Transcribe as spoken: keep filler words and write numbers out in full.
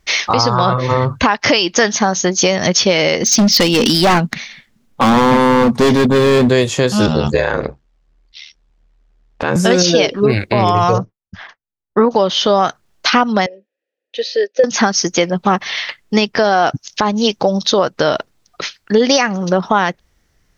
为什么他可以正常时间，而且薪水也一样？哦，对对对对对，确实是这样。嗯、但是，而且如果、嗯嗯、如果说他们就是正常时间的话，那个翻译工作的量的话，